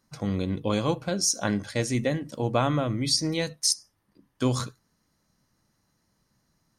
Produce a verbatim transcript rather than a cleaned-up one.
Erwartungen Europas an Präsident Obama müssen jetzt durch